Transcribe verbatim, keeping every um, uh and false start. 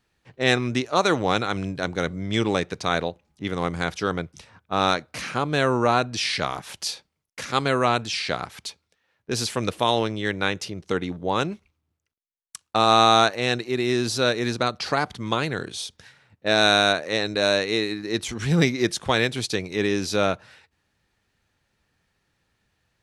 And the other one, I'm I'm going to mutilate the title, even though I'm half German, uh, Kameradschaft. Kameradschaft. This is from the following year, nineteen thirty-one. Uh, and it is uh, it is about trapped miners. Uh, and uh, it, it's really, it's quite interesting. It is... Uh,